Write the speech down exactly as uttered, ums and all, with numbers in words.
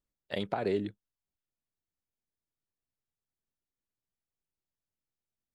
É em Parelho.